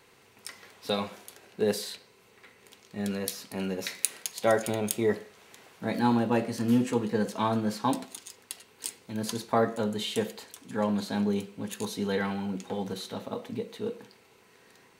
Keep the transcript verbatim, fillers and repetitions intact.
So this and this and this. Star cam here. Right now my bike is in neutral because it's on this hump. And this is part of the shift drum assembly, which we'll see later on when we pull this stuff out to get to it.